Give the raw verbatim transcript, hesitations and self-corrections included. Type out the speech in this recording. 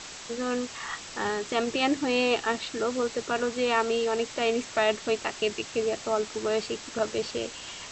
একজন চ্যাম্পিয়ন হয়ে আসলো বলতে পারো যে আমি অনেকটা ইন্সপায়ার্ড হই তাকে দেখে যে এত অল্প বয়সে কীভাবে সে